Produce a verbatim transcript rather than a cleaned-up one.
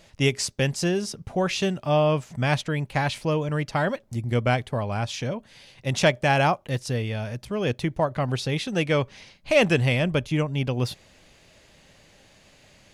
the expenses portion of Mastering Cash Flow in Retirement. You can go back to our last show and check that out. It's a uh, it's really a two-part conversation. They go hand in hand, but you don't need to listen